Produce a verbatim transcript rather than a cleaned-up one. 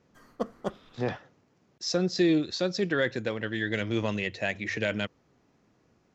Yeah. Sun Tzu, Sun Tzu directed that whenever you're going to move on the attack, you should have number